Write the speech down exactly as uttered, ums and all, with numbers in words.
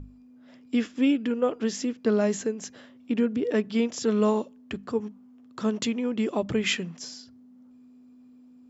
If we do not receive the license, it would be against the law to com- continue the operations.